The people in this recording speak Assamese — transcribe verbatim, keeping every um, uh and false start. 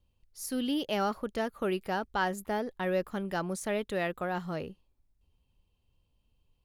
চুলি এৱা সূতা খৰিকা পাঁচডাল আৰু এখন গামোছাৰে তৈয়াৰ কৰা হয়